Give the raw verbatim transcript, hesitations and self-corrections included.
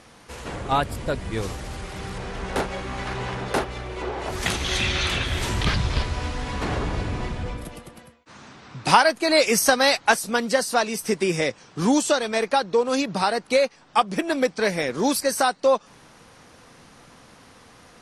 आज तक ब्यूरो। भारत के लिए इस समय असमंजस वाली स्थिति है। रूस और अमेरिका दोनों ही भारत के अभिन्न मित्र हैं। रूस के साथ तो